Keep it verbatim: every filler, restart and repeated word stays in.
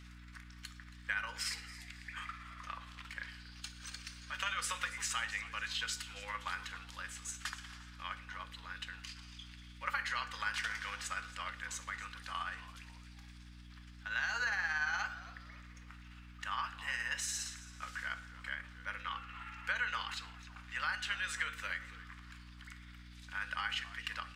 Battles? Oh, okay. I thought it was something exciting, but it's just more lantern places. Oh, I can drop the lantern. What if I drop the lantern and go inside the darkness? Am I going to die? Hello there? Darkness? Oh crap, okay. Better not. Better not. The lantern is a good thing. And I should pick it up.